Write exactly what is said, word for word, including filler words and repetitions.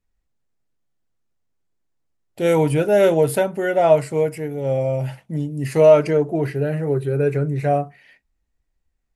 对，我觉得我虽然不知道说这个你你说到这个故事，但是我觉得整体上。